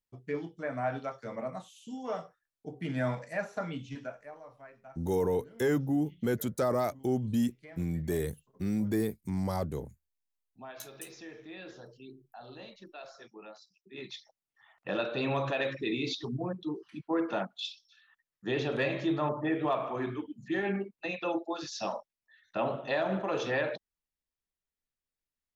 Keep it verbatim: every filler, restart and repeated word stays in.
pelo plenário da Câmara. Na sua opinião, essa medida ela vai dar... Goro egwu metụtara obi nde ndị mmadụ. Mas eu tenho certeza que, além de dar segurança jurídica, ela tem uma característica muito importante. Veja bem que não teve o apoio do governo nem da oposição. Então, é um projeto